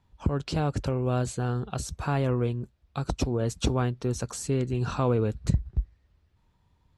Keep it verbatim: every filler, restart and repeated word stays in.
Her character was an aspiring actress trying to succeed in Hollywood.